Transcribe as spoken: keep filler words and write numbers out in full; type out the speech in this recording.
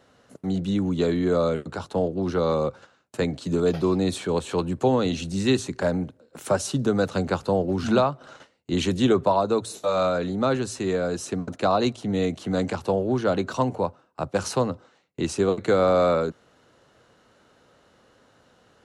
Namibie où il y a eu euh, le carton rouge euh, enfin, qui devait être donné sur, sur Dupont. Et je disais, c'est quand même facile de mettre un carton rouge là. Et je dis, le paradoxe à euh, l'image, c'est, euh, c'est Matt Carlet qui met, qui met un carton rouge à l'écran, quoi, à personne. Et c'est vrai que...